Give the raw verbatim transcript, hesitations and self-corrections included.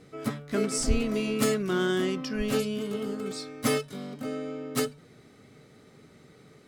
Come see me in my dreams.